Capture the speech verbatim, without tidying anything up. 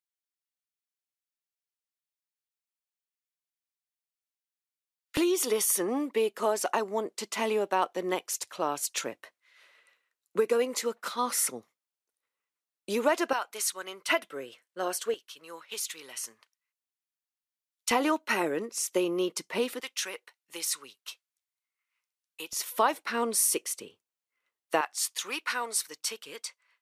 Please listen, because I want to tell you about the next class trip. We're going to a castle. You read about this one in Tedbury last week in your history lesson. Tell your parents they need to pay for the trip this week. It's five pounds sixty. That's three pounds for the ticket